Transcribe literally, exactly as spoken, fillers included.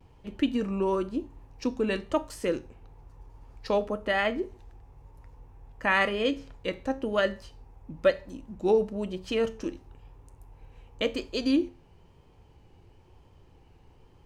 pijirlooji cukalel toksel copotaji kareji e tatuwalji baɗɗi goobuji ceertuɗi ete iɗi